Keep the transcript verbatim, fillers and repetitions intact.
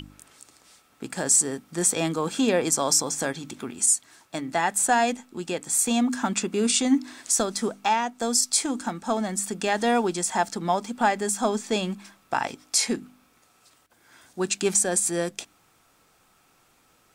because uh, this angle here is also thirty degrees. And that side, we get the same contribution. So to add those two components together, we just have to multiply this whole thing by two, which gives us a